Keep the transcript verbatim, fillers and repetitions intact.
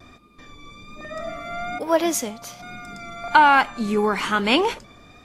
What is it? Uh, you're humming?